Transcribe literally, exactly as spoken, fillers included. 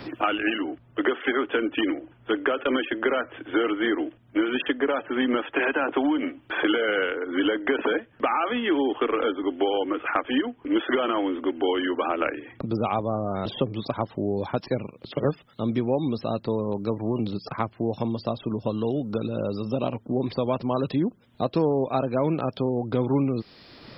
አልዒሉ በገፍሑ ተንቲኑ ዘጋጠመ ሽግራት ዘርዚሩ ነዚ ሽግራት እዚ መፍትሕታት እውን ስለ ዝለገሰ ብዓብይኡ ክርአ ዝግብኦ መጽሓፍ እዩ ምስጋናውን ዝግብኦ እዩ ባህላይ ብዛዕባ እሶም ዝጽሓፍዎ ሓፂር ጽሑፍ አንቢቦም መስኣቶ ገብሩውን ዝጽሓፍዎ ከመሳስሉ ከለው ገለ ዘዘራርክዎም ሰባት ማለት እዩ አቶ አረጋውን አቶ ገብሩን